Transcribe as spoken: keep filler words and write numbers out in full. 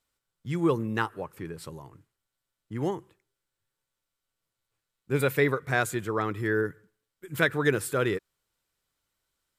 You will not walk through this alone. You won't. There's a favorite passage around here. In fact, we're going to study it.